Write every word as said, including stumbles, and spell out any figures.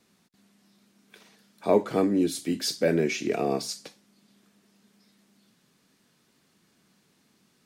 "How come you speak Spanish?" he asked.